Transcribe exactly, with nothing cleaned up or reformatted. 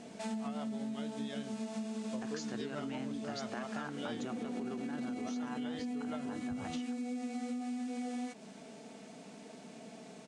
Exteriorment destaca el joc de columnes adossades a la planta baixa.